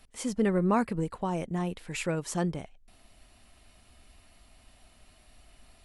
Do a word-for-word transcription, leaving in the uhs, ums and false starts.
This has been a remarkably quiet night for Shrove Sunday.